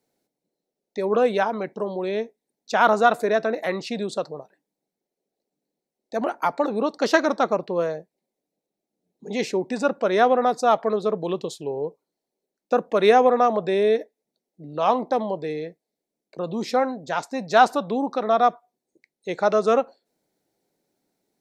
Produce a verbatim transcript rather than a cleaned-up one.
तेवढं या मेट्रोमुळे चार हजार फेऱ्यात आणि ऐंशी दिवसात होणार आहे. त्यामुळे आपण विरोध कशा करता करतोय? म्हणजे शेवटी जर पर्यावरणाचा आपण जर बोलत असलो तर पर्यावरणामध्ये लॉंग टर्म मध्ये प्रदूषण जास्तीत जास्त दूर करणारा एखादा जर